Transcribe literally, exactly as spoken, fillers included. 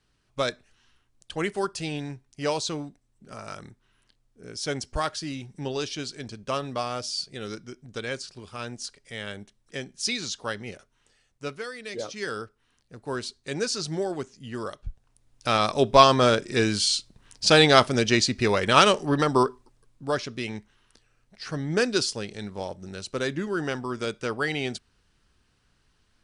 But twenty fourteen, he also um, sends proxy militias into Donbass, you know, the, the Donetsk, Luhansk, and and seizes Crimea. The very next yeah. year, of course, and this is more with Europe, uh, Obama is signing off on the J C P O A. Now, I don't remember Russia being tremendously involved in this, but I do remember that the Iranians